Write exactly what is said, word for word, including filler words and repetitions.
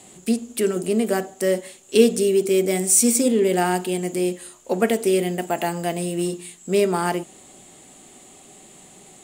පිච්චුණු ගිනිගත් ඒ ජීවිතේ දැන් සිසිල් වෙලා කියන දේ ඔබට තේරෙන්න පටන් ගනීවි. මේ මාර්ගය